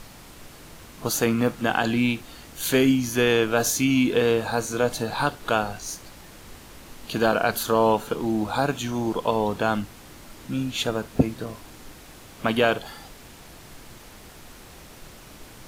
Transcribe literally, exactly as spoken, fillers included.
حسین ابن علی فیض وسیع حضرت حق است که در اطراف او هر جور آدم می شود پیدا، مگر